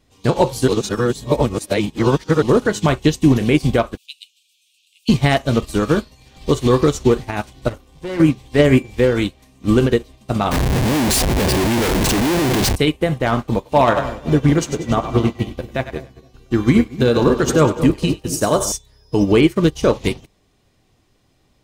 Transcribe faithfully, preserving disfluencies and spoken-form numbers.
Now observe the servers are almost die. Your lurkers might just do an amazing job. If he had an observer, those lurkers would have a very, very, very limited amount of use against the Reaver. The Reaver would take them down from afar, and the Reavers would not really be effective. The, Re the, the lurkers, though, do keep the zealots away from the choke. They